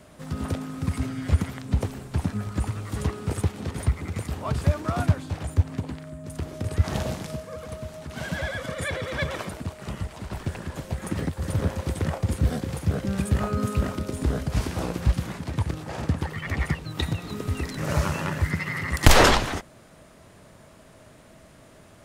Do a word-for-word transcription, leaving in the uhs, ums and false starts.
Watch them runners.